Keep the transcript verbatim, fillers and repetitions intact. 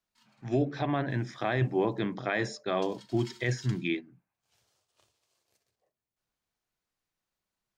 Wo kann man in Freiburg im Breisgau gut essen gehen?